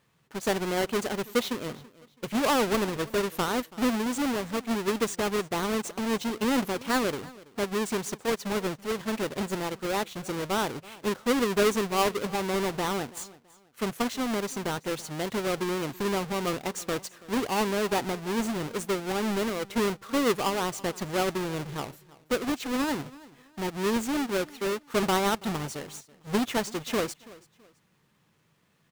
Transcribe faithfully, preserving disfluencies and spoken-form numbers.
percent of Americans are deficient in. If you are a woman over thirty-five, magnesium will help you rediscover balance, energy, and vitality. Magnesium supports more than three hundred enzymatic reactions in your body, including those involved in hormonal balance. From functional medicine doctors to mental well-being and female hormone experts, we all know that magnesium is the one mineral to improve all aspects of well-being and health. But which one? Magnesium Breakthrough from Bioptimizers, the trusted choice.